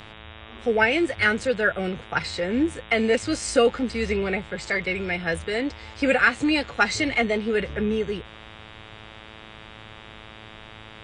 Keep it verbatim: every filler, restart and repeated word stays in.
Hawaiians answer their own questions, and this was so confusing when I first started dating my husband. He would ask me a question and then he would immediately